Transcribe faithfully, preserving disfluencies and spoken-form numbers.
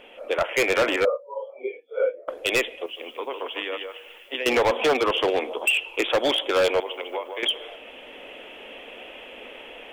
de la generalidad en estos y en todos los días, y la innovación de los segundos, esa búsqueda de nuevos lenguajes